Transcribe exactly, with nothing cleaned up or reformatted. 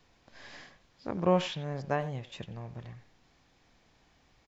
заброшенное здание в чернобыле